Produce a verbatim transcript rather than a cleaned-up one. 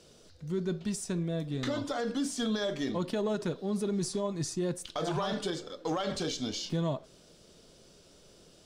Würde ein bisschen mehr gehen. Könnte ein bisschen mehr gehen. Okay, Leute, unsere Mission ist jetzt... Also reimtechnisch. Genau.